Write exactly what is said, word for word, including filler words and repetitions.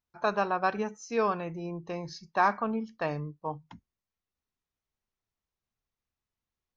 data dalla variazione di intensità con il tempo.